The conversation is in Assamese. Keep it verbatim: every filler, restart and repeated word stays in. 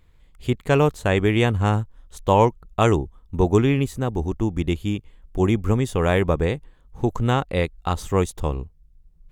শীতকালত চাইবেৰিয়ান হাঁহ, ষ্টৰ্ক আৰু বগলিৰ নিচিনা বহুতো বিদেশী পৰিভ্ৰমী চৰাইৰ বাবে সুখনা এক আশ্ৰয়স্থল।